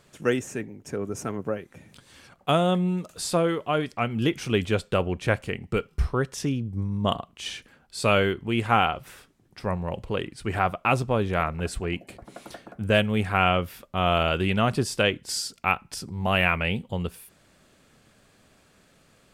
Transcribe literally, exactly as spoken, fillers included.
racing till the summer break? Um, so I, I'm literally just double checking, but pretty much. So we have, drum roll please, we have Azerbaijan this week. Then we have uh, the United States at Miami on the